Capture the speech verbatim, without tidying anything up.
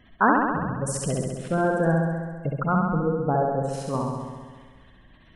I was carried further, accompanied by the throng.